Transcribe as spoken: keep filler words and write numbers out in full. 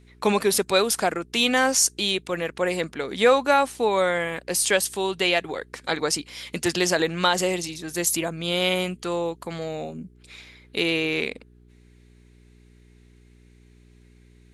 Como que usted puede buscar rutinas y poner, por ejemplo, yoga for a stressful day at work, algo así. Entonces le salen más ejercicios de estiramiento, como... eh,